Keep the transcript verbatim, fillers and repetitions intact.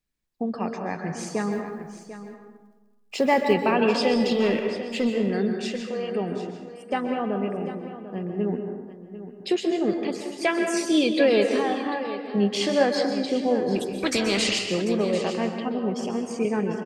烘烤出来很香，吃在嘴巴里，甚至甚至能吃出那种香料的那种，嗯，那种就是那种它香气，对它它你吃的吃进去后，你不仅仅是食物的味道，它它那种香气让你